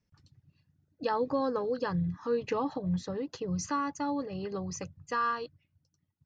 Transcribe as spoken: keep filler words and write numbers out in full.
有個老人去左洪水橋沙洲里路食齋